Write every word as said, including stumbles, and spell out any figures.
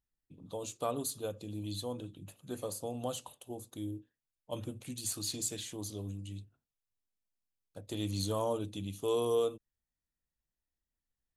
Donc, je parlais aussi de la télévision. De, de toutes les façons, moi, je trouve que on ne peut plus dissocier ces choses-là aujourd'hui. La télévision, le téléphone,